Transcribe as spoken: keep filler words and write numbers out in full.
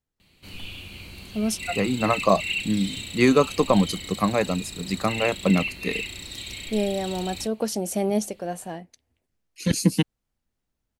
楽しかっいや、いいな、なんか、うん、留学とかもちょっと考えたんですけど、時間がやっぱなくて、た。いやいや、もう町おこしに専念してください。